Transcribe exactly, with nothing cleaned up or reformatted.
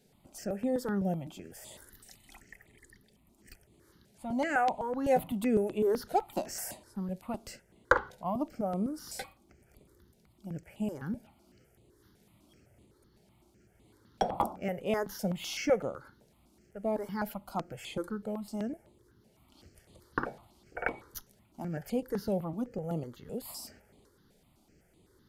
So here's our lemon juice. So now all we have to do is cook this. So I'm going to put all the plums in a pan and add some sugar. About a half a cup of sugar goes in. And I'm going to take this over with the lemon juice.